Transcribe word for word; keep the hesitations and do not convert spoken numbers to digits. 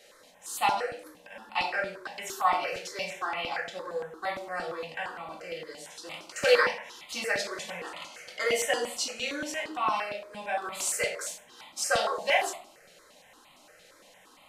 Saturday. I already, it's Friday. Today's Friday, October, right before Halloween. I don't know what day it is today. twenty-nine. She's October twenty-ninth. And it says to use it by November sixth. So that's